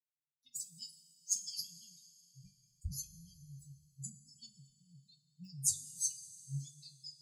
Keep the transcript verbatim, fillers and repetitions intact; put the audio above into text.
C'est dit, ce que je dis là va toucher le monde entier. Du coup, il ne connaît pas la dimension de la